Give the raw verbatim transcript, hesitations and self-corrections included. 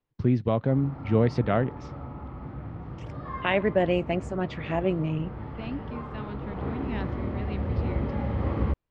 Please welcome Joy Sidarius. Hi, everybody. Thanks so much for having me. Thank you so much for joining us. We really appreciate your time.